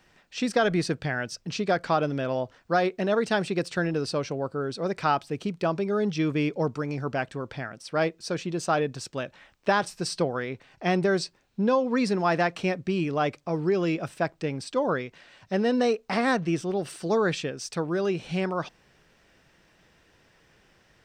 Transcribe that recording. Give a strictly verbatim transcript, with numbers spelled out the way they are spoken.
She's got abusive parents and she got caught in the middle, right? And every time she gets turned into the social workers or the cops, they keep dumping her in juvie or bringing her back to her parents, right? So she decided to split. That's the story. And there's no reason why that can't be like a really affecting story. And then they add these little flourishes to really hammer